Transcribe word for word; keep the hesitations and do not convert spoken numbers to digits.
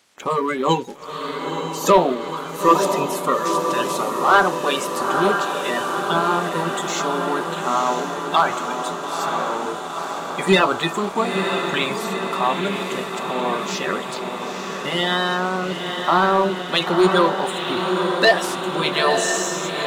Totally uncle. So, first things first, there's a lot of ways to do it, and I'm going to show you how I do it. So, if you have a different way, please comment it or share it, and I'll make a video of the best videos